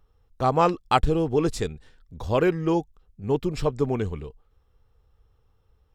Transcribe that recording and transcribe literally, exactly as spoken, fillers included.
কামাল আঠারো বলেছেন, ঘরের লোক নতুন শব্দ মনে হলো